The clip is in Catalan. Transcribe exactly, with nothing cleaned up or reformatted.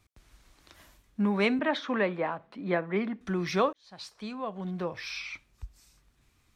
Novembre assolellat i abril plujós, estiu abundós.